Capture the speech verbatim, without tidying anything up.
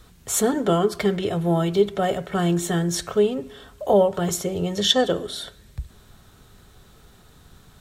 Sunburns can be avoided by applying sunscreen or by staying in the shadows.